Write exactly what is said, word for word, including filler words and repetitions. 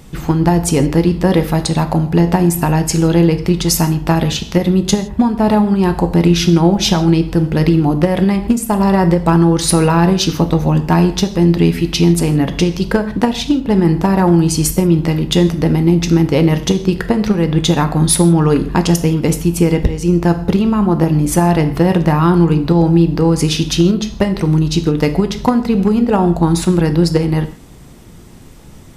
fundație întărită, refacerea completă a instalațiilor electrice, sanitare și termice, montarea unui acoperiș nou și a unei tâmplării moderne, instalarea de panouri solare și fotovoltaice pentru eficiență energetică, dar și implementarea unui sistem inteligent de management energetic pentru reducerea consumului. Această investiție reprezintă prima modernizare verde a anului două mii douăzeci și cinci pentru municipiul Tecuci, contribuind la un consum redus de energie